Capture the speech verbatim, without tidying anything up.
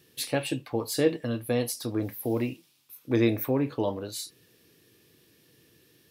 captured Port Said and advanced to wind forty within forty kilometres